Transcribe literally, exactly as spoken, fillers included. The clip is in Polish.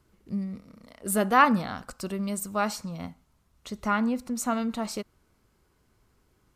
zadania, którym jest właśnie czytanie w tym samym czasie,